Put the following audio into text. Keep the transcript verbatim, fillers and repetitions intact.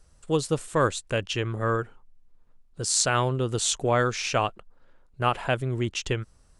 was the first that Jim heard, the sound of the squire's shot not having reached him.